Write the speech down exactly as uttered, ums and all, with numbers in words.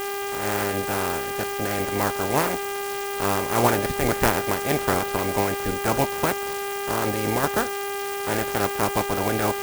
and uh, just named marker one. Um, I want to distinguish that as my intro, so I'm going to double click on the marker, and it's going to pop up with a window